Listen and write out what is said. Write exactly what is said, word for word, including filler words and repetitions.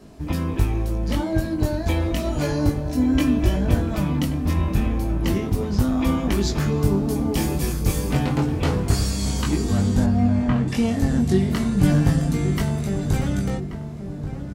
Can't deny